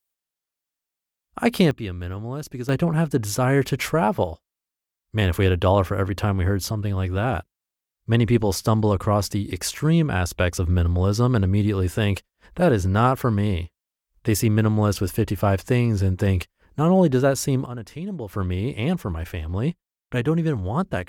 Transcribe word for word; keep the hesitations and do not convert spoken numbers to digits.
I can't be a minimalist because I don't have the desire to travel. Man, if we had a dollar for every time we heard something like that. Many people stumble across the extreme aspects of minimalism and immediately think, that is not for me. They see minimalists with fifty-five things and think, not only does that seem unattainable for me and for my family, but I don't even want that